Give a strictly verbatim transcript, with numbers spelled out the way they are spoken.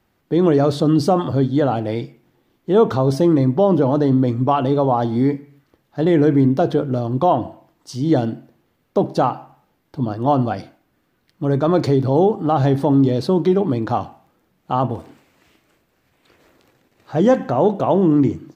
俾我哋有信心去依賴你，亦都求聖靈幫助我哋明白你嘅話語，喺你裏邊得着亮光、指引、督責同埋安慰。我哋咁嘅祈禱，乃係奉耶穌基督名求，阿門。喺一九九五年